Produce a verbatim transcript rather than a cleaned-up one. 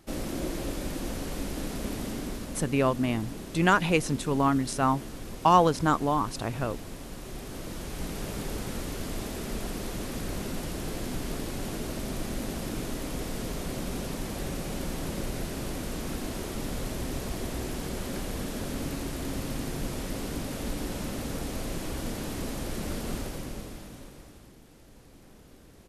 said the old man. "Do not hasten to alarm yourself. All is not lost, I hope."